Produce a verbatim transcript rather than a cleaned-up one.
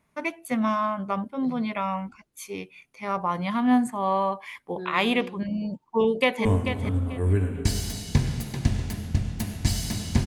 하겠지만 네. 남편분이랑 같이 대화 많이 하면서 뭐 아이를 본 음. 보게 되